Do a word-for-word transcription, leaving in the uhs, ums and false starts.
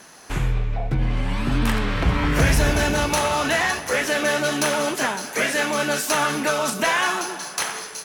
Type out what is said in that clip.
Praise him in the morning, praise him in the noontime, praise him when the sun goes down.